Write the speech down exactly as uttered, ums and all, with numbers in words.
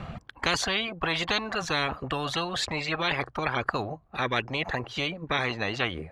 गासै ब्रैजिदाइन रोजा द'जौ स्निजिबा हेक्टर हाखौ आबादनि थांखियै बाहायनाय जायो।